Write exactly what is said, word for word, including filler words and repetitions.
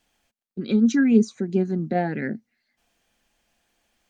An injury is forgiven better.